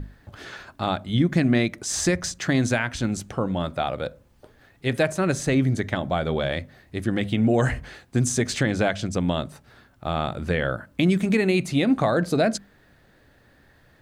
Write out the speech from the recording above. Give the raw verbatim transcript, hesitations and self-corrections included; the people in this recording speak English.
Uh, you can make six transactions per month out of it. If that's not a savings account, by the way, if you're making more than six transactions a month uh, there. And you can get an A T M card, so that's